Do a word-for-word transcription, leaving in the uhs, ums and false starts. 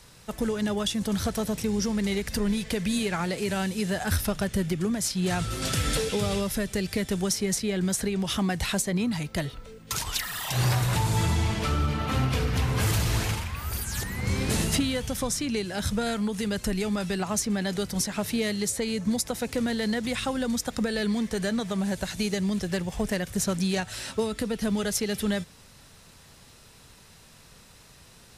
يقول إن واشنطن خططت لهجوم إلكتروني كبير على إيران إذا أخفقت الدبلوماسية. ووفاة الكاتب والسياسي المصري محمد حسنين هيكل. في تفاصيل الأخبار، نظمت اليوم بالعاصمة ندوة صحفية للسيد مصطفى كمال النبي حول مستقبل المنتدى، نظمها تحديدا منتدى البحوث الاقتصادية وواكبتها مراسلتنا